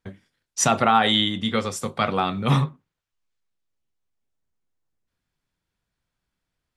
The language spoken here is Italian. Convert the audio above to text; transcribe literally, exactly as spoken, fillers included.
saprai di cosa sto parlando.